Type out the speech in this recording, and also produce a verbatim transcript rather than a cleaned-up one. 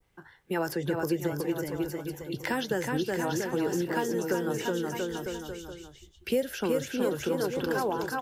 Miała coś do powiedzenia i każda z nich miała swoje unikalne zdolności. Pierwszą, którą spotkała,